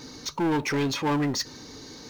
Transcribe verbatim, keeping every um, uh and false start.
school transforming